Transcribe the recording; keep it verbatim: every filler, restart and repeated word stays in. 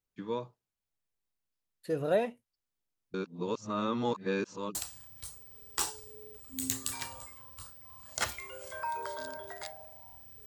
tu vois. C'est vrai? Euh, récemment, et ça-